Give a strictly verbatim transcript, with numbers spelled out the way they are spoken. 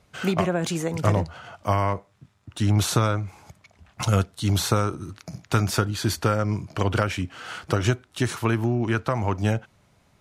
Výběrové řízení. Ano. A tím se, tím se ten celý systém prodraží. Takže těch vlivů je tam hodně.